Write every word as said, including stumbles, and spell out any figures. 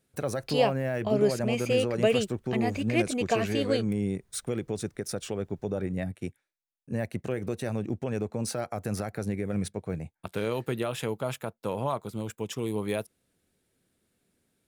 Teraz aktuálne aj budovať a modernizovať infraštruktúru v Nemecku, čo je veľmi skvelý pocit, keď sa človeku podarí nejaký, nejaký projekt dotiahnuť úplne do konca a ten zákazník je veľmi spokojný. A to je opäť ďalšia ukážka toho, ako sme už počuli vo viac